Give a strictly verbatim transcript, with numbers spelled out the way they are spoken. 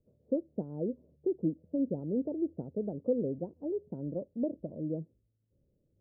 Society, che qui sentiamo intervistato dal collega Alessandro Bertoglio.